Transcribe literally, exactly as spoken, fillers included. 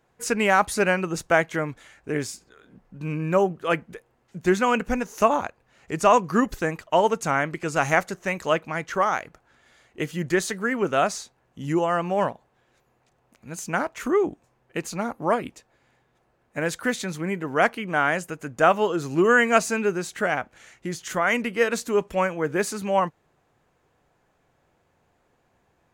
It's in the opposite end of the spectrum. There's no like, there's no independent thought. It's all groupthink all the time because I have to think like my tribe. If you disagree with us, you are immoral. And it's not true. It's not right. And as Christians, we need to recognize that the devil is luring us into this trap. He's trying to get us to a point where this is more important